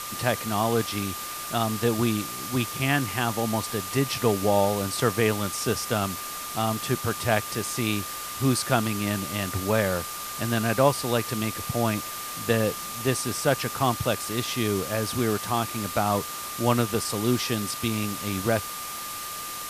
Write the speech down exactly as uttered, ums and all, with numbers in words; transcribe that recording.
technology um, that we we can have almost a digital wall and surveillance system um, to protect, to see who's coming in and where. And then I'd also like to make a point that this is such a complex issue, as we were talking about one of the solutions being a ref